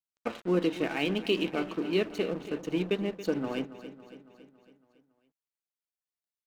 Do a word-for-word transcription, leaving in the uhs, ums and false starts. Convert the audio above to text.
wurde für einige Evakuierte und Vertriebene zur neuen